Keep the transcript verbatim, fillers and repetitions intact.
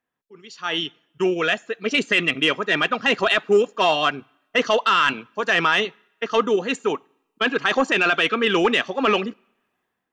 คุณวิชัยดูและไม่ใช่เซ็นอย่างเดียวเข้าใจไหมต้องให้เขา approve ก่อนให้เขาอ่านเข้าใจไหมให้เขาดูให้สุดงั้นสุดท้ายเขาเซ็นอะไรไปก็ไม่รู้เนี่ยเขาก็มาลงที่